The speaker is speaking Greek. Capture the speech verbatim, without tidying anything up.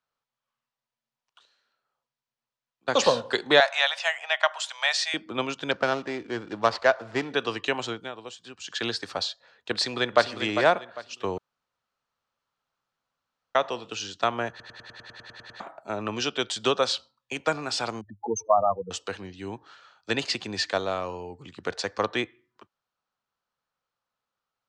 Εντάξει, η αλήθεια είναι κάπου στη μέση. Νομίζω ότι είναι πέναλτι. Βασικά δίνεται το δικαίωμα στο διαιτητή να το δώσει έτσι όπως εξελίσσεται τη φάση. Και από τη στιγμή που δεν υπάρχει βι έι αρ, στο κάτω δεν το συζητάμε. Νομίζω ότι ο Τσιντότας ήταν ένας αρνητικός παράγοντας του παιχνιδιού. Δεν έχει ξεκινήσει καλά ο goalkeeper Τσεκ, παρότι